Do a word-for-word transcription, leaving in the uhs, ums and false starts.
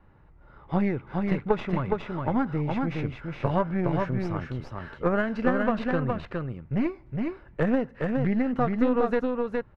Hayır, hayır. Tek başımayım. Tek başımayım. Ama değişmişim. Ama değişmişim. Daha büyümüşüm, Daha büyümüşüm sanki. sanki. Öğrenciler, Öğrenciler başkanıyım. başkanıyım. Ne? Ne? Evet, evet. Bilin taktığı rozet. rozet.